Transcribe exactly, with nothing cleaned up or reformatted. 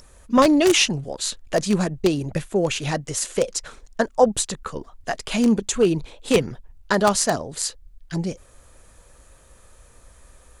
My notion was that you had been, before she had this fit, an obstacle that came between him and ourselves and it.